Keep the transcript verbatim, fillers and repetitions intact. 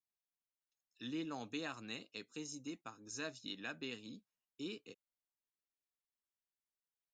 L'Élan béarnais est présidé par Xavier Labeyrie et est